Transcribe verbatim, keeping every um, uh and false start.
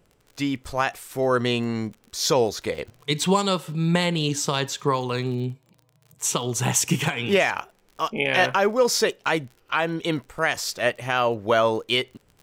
de-platforming Souls game. It's one of many side-scrolling Souls-esque games. Yeah. Uh, yeah. And I will say, I, I'm impressed at how well it